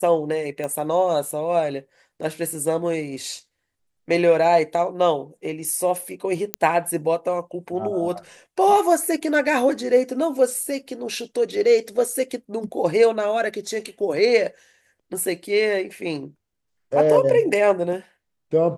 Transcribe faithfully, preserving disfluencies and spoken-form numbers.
ação, né? E pensar, nossa, olha, nós precisamos melhorar e tal. Não, eles só ficam irritados e botam a culpa um no outro. Ah, Pô, você que não agarrou direito, não, você que não chutou direito, você que não correu na hora que tinha que correr, não sei o quê, enfim. Mas tô é, aprendendo, né? tem uma